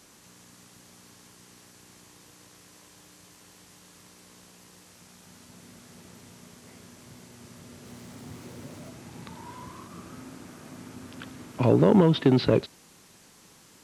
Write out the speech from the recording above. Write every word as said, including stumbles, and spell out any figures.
Although most insects